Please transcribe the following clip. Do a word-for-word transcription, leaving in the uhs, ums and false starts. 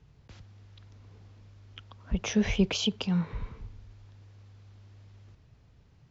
хочу фиксики